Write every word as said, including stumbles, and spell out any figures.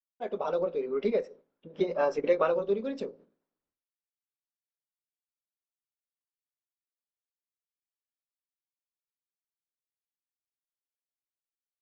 একটু ভালো করে তৈরি করো, ঠিক আছে? তুমি কি সিভিটাকে ভালো করে তৈরি করেছো?